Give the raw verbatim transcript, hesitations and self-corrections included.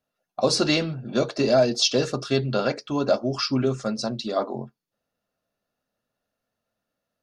Außerdem wirkte er als stellvertretender Rektor der Hochschule von Santiago.